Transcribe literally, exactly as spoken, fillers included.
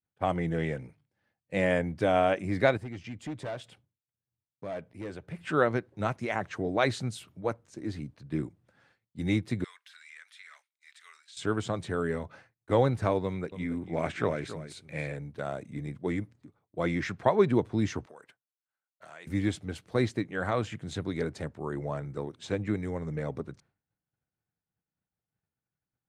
Tommy Nguyen. And uh, he's got to take his G two test, but he has a picture of it, not the actual license. What is he to do? You need to go to the M T O. You need to go to the Service Ontario. Go and tell them that you lost your license, and uh, you need, well, you, well, you should probably do a police report. Uh, if you just misplaced it in your house, you can simply get a temporary one. They'll send you a new one in the mail, but the